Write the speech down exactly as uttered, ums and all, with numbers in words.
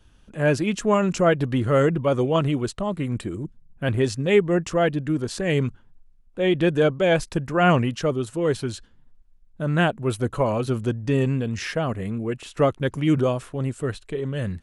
As each one tried to be heard by the one he was talking to, and his neighbor tried to do the same, they did their best to drown each other's voices, and that was the cause of the din and shouting which struck Nekhludoff when he first came in.